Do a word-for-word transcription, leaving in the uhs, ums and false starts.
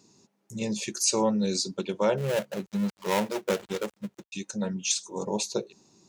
Неинфекционные заболевания — один из главных барьеров на пути экономического роста и